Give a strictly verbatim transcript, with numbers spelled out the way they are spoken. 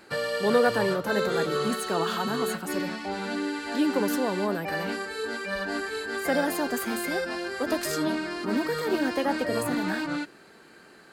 物語の種となり、いつかは花を咲かせる。銀子もそうは思わないかね。それはそうと先生、私に物語をあてがってくださらない？